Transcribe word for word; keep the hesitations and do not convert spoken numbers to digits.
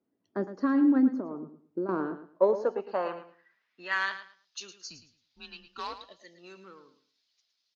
As time went on, La also became Yah Juti, meaning God of the new moon.